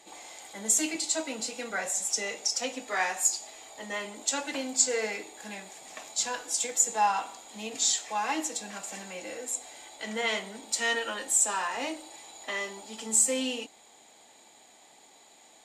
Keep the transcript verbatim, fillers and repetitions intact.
And the secret to chopping chicken breast is to, to take your breast and then chop it into kind of strips about an inch wide, so two and a half centimetres, and then turn it on its side, and you can see